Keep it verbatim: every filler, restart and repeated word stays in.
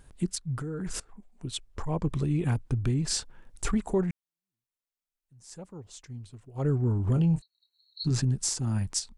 Its girth was probably at the base three quarters, and several streams of water were running in its sides.